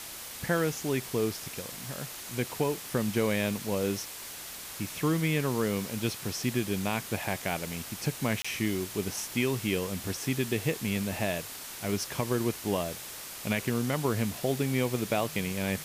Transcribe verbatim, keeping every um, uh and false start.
perilously close to killing her. The quote from Joanne was, "He threw me in a room and just proceeded to knock the heck out of me. He took my shoe with a steel heel and proceeded to hit me in the head. I was covered with blood. And I can remember him holding me over the balcony, and I